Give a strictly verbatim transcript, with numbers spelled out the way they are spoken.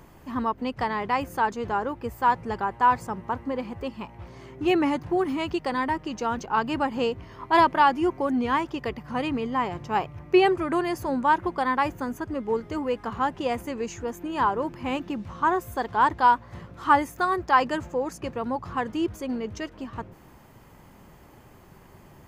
हम अपने कनाडाई साझेदारों के साथ लगातार संपर्क में रहते हैं। ये महत्वपूर्ण है कि कनाडा की जांच आगे बढ़े और अपराधियों को न्याय के कटघरे में लाया जाए। पीएम ट्रूडो ने सोमवार को कनाडाई संसद में बोलते हुए कहा कि ऐसे विश्वसनीय आरोप हैं कि भारत सरकार का खालिस्तान टाइगर फोर्स के प्रमुख हरदीप सिंह निज्जर की हत्या